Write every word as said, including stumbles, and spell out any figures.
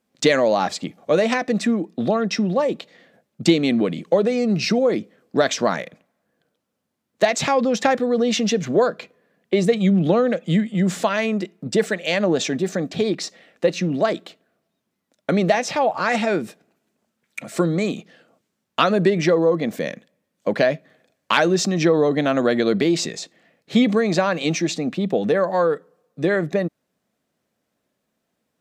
Dan Orlovsky, or they happen to learn to like Damian Woody, or they enjoy Rex Ryan. That's how those type of relationships work, is that you learn, you, you find different analysts or different takes that you like. I mean, that's how I have, for me, I'm a big Joe Rogan fan, okay? I listen to Joe Rogan on a regular basis. He brings on interesting people. There are, there have been